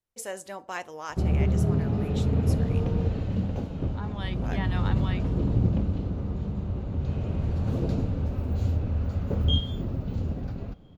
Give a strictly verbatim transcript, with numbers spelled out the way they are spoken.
It says don't buy the latte. I just want to reach the screen. I'm like, but. yeah, no, I'm like.